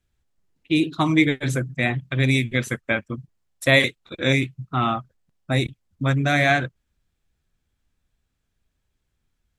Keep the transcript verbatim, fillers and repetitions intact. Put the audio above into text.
कि हम भी कर सकते हैं अगर ये कर सकता है तो। चाहे अ, हाँ भाई, बंदा यार।